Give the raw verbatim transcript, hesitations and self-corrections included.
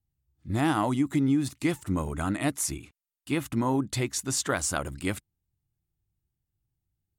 Now you can use gift mode on Etsy. Gift mode takes the stress out of gift